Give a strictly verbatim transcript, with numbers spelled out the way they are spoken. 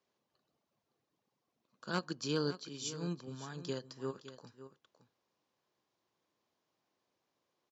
как делать изюм бумаги отвертку